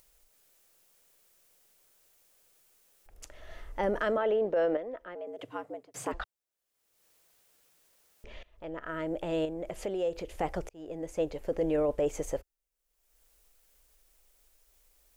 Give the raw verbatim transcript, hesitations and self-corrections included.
Um, I'm Marlene Berman. I'm in the Department of Psychology, and I'm an affiliated faculty in the Center for the Neural Basis of